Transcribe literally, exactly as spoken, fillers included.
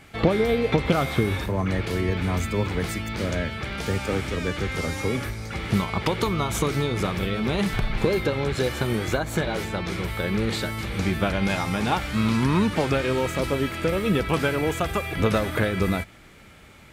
Po nej pokračuj. Podľa mňa je to jedna z dvoch vecí, ktoré tejto elektrobe prekračujú. No a potom následne ju zavrieme, kvôli tomu, že som ju zase raz zabudol premiešať. Vyvarené ramena. Mmm, podarilo sa to Viktorovi, nepodarilo sa to. Dodávka je do na...